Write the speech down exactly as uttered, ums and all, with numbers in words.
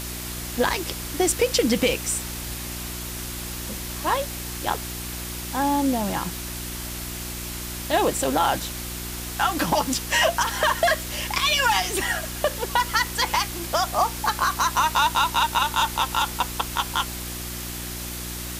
like this picture depicts. Right? Yep. Um, there we are. Oh, it's so large. Oh, God. Anyways, that's a handle.